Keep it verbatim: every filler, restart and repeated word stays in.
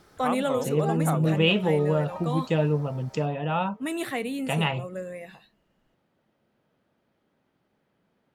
ตอนนี้เรารู้สึกว่าเราไม่สัมพันธ์กับใครเลยแล้วก็ chơi luôn mà mình chơi ở đó ไม่มีใครได้ยิน cả เสียง ngày เราเลยอะค่ะ